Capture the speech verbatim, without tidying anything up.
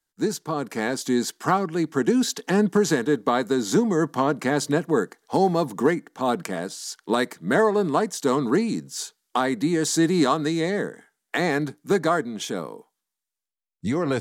This podcast is proudly produced and presented by the Zoomer Podcast Network, home of great podcasts like Marilyn Lightstone Reads, Idea City on the Air, and The Garden Show. You're listening